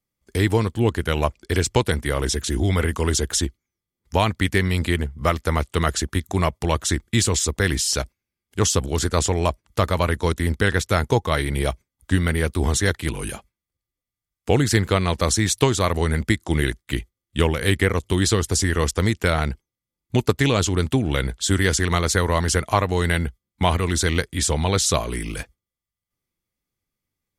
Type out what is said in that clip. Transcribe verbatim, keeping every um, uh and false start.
ei voinut luokitella edes potentiaaliseksi huumerikolliseksi, vaan pitemminkin välttämättömäksi pikkunappulaksi isossa pelissä, jossa vuositasolla takavarikoitiin pelkästään kokaiinia kymmeniä tuhansia kiloja. Poliisin kannalta siis toisarvoinen pikkunilkki, jolle ei kerrottu isoista siirroista mitään, mutta tilaisuuden tullen syrjäsilmällä seuraamisen arvoinen mahdolliselle isommalle saaliille.